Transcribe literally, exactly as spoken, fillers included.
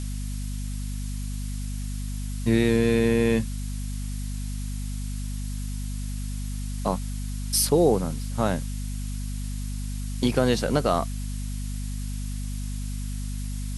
へえ。あ、そうなんです。はい。いい感じでした。なんか、